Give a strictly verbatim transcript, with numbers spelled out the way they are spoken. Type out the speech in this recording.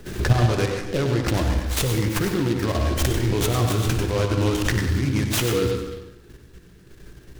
accommodate every client, so he frequently drives to people's houses to provide the most convenient service.